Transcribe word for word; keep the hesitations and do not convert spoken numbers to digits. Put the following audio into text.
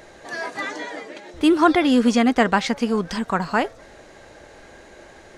তিন ঘন্টার এই অভিযানে তার বাসা থেকে উদ্ধার করা হয়